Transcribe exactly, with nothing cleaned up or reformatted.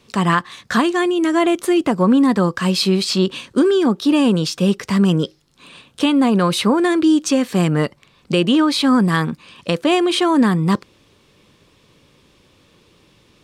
から海岸に流れ着いたゴミなどを回収し、海をきれいにしていくために、県内の湘南ビーチ エフエム、レディオ湘南、エフエム 湘南ナ